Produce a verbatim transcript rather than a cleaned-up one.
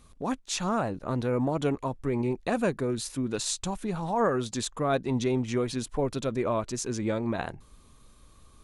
What child under a modern upbringing ever goes through the stuffy horrors described in James Joyce's Portrait of the Artist as a Young Man?